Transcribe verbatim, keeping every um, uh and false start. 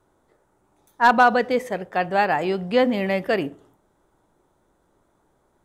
આ બાબતે સરકાર દ્વારા યોગ્ય નિર્ણય કરી